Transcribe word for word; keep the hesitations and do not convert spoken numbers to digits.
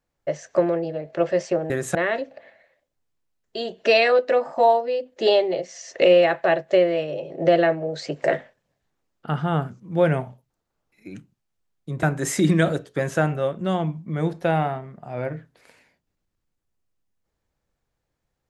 Es como nivel Interesante. profesional. ¿Y qué otro hobby tienes eh, aparte de, de la música? Ajá, bueno, y- instante, sí, no, estoy pensando, no, me gusta, a ver,